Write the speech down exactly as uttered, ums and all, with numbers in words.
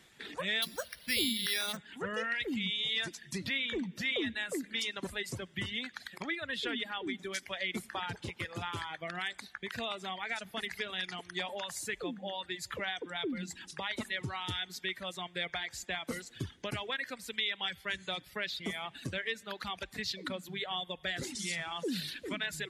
M C, Ricky, D D, and that's me in the place to be. And we're gonna show you how we do it for eighty-five Kick It Live, all right? Because um, I got a funny feeling um, you're all sick of all these crap rappers biting their rhymes because um, they're backstabbers. But uh, when it comes to me and my friend Doug Fresh, yeah, there is no competition because we are the best, yeah. Finesse